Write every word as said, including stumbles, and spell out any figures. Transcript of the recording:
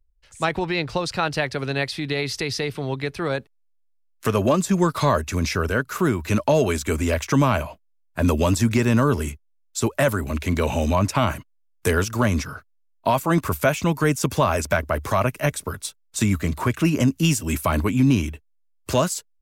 Mike, we'll be in close contact over the next few days. Stay safe and we'll get through it. For the ones who work hard to ensure their crew can always go the extra mile, and the ones who get in early so everyone can go home on time, there's Grainger, offering professional-grade supplies backed by product experts so you can quickly and easily find what you need. Plus,